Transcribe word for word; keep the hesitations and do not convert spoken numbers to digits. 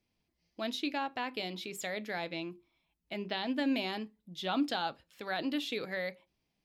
When she got back in, she started driving, and then the man jumped up, threatened to shoot her,